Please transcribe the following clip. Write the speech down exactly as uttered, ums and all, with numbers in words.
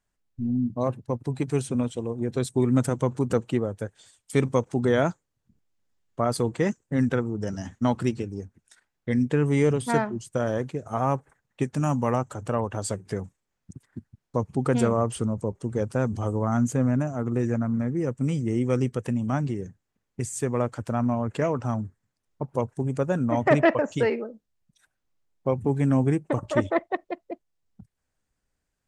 हम्म, और पप्पू की फिर सुनो, चलो ये तो स्कूल में था पप्पू तब की बात है। फिर पप्पू गया पास होके इंटरव्यू देने नौकरी के लिए। इंटरव्यूअर उससे हाँ। पूछता है कि आप कितना बड़ा खतरा उठा सकते हो। पप्पू का हम्म। जवाब सुनो, पप्पू कहता है भगवान से मैंने अगले जन्म में भी अपनी यही वाली पत्नी मांगी है, इससे बड़ा खतरा मैं और क्या उठाऊं। और पप्पू की पता है नौकरी पक्की। सही बात। पप्पू की नौकरी पक्की।